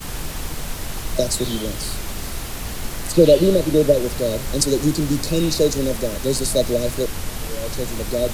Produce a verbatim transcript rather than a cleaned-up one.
That's what he wants. So that we might be made right with God, and so that we can become children of God. There's this like life that we are children of God.